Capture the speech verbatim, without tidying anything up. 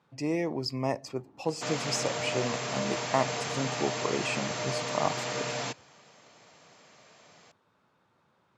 The idea was met with positive reception and the Act of Incorporation was drafted.